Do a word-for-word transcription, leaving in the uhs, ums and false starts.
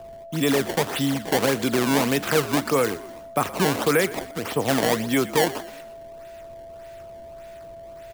Il élève trois filles pour rêve de devenir maîtresse d'école. Parti en collecte pour se rendre en bibliothèque,